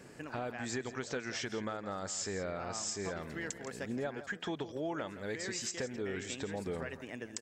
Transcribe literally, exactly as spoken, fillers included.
a abusé. Donc le stage de Shadowman, hein, assez, assez euh, linéaire, mais plutôt drôle, avec ce système de justement de